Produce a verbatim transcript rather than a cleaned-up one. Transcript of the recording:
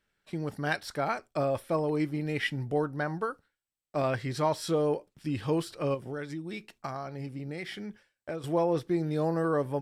Talking with Matt Scott, a fellow A V Nation board member. Uh, he's also the host of Resi Week on A V Nation, as well as being the owner of a